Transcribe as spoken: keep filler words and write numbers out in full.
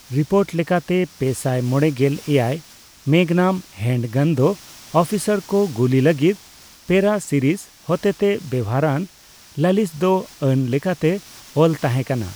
Report ᱞᱮᱠᱟᱛᱮ, ᱯᱮᱥᱟᱭ ᱢᱚᱲᱮᱜᱮᱞ ᱮᱭᱟᱭ ᱢᱮᱜᱱᱟᱢ ᱦᱮᱱᱰᱜᱟᱱ ᱫᱚ ᱚᱯᱷᱤᱥᱟᱨ ᱠᱚ ᱜᱩᱞᱤ ᱞᱟᱹᱜᱤᱫ ᱯᱮᱨᱟᱥᱤᱨᱤᱥ ᱦᱚᱛᱮᱛᱮ ᱵᱮᱣᱦᱟᱨᱟᱱ ᱞᱟᱹᱞᱤᱥ ᱫᱚ ᱟᱹᱱ ᱞᱮᱠᱟᱛᱮ ᱚᱞ ᱛᱟᱦᱮᱸ ᱠᱟᱱᱟ ᱾